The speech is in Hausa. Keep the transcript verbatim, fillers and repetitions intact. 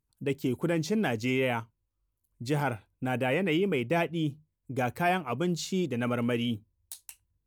da ke kudancin Najeriya. Jihar na da yanayi mai daɗi ga kayan abinci da na marmari.